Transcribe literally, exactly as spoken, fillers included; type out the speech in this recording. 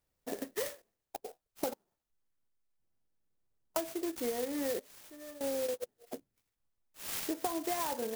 二七的节日是是放假的那